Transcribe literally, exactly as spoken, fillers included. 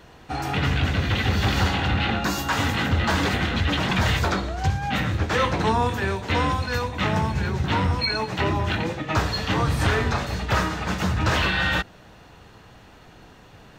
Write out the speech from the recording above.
Eu como, eu como, eu como, eu como, eu como você.